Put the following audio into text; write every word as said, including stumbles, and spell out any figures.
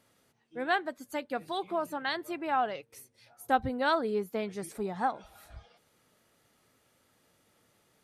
Remember to take your full course on antibiotics. Stopping early is dangerous for your health.